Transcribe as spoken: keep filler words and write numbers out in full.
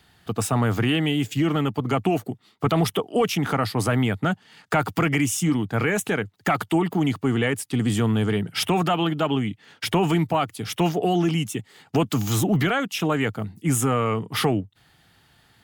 Это самое время эфирное на подготовку, потому что очень хорошо заметно, как прогрессируют рестлеры, как только у них появляется телевизионное время. Что в дабл ю дабл ю и, что в Impact, что в All Elite. Вот в, убирают человека из э, шоу,